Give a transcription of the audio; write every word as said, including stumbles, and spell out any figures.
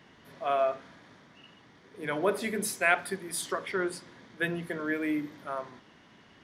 uh, you know, once you can snap to these structures, then you can really um,